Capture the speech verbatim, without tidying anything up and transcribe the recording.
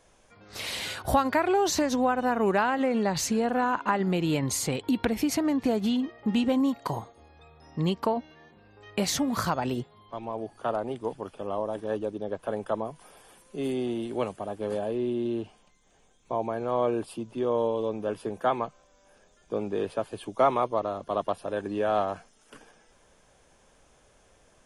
Juan Carlos es guarda rural en la Sierra Almeriense y precisamente allí vive Nico. Nico es un jabalí. Vamos a buscar a Nico porque a la hora que ella tiene que estar encamado y bueno, para que veáis más o menos el sitio donde él se encama, donde se hace su cama para, para pasar el día